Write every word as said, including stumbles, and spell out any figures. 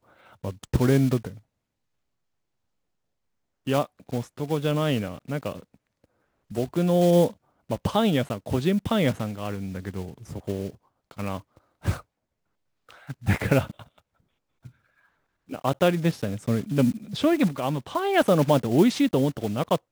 まあ、トレンド店。いや、コストコじゃないな。なんか、僕の、まあ、パン屋さん、個人パン屋さんがあるんだけど、そこかな。だから当たりでしたね。それでも正直僕、あんまパン屋さんのパンって美味しいと思ったことなかっ